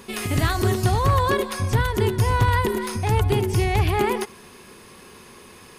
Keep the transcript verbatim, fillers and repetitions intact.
राम तोर चांद